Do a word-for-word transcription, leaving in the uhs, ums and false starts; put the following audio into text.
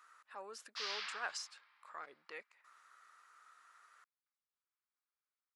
"How was the girl dressed?" cried Dick.